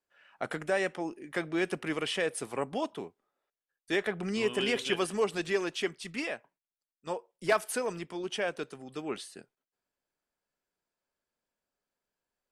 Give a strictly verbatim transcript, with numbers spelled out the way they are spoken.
А когда я, как бы это превращается в работу, то я как бы мне ну, это легче, это... возможно, делать, чем тебе, но я в целом не получаю от этого удовольствия.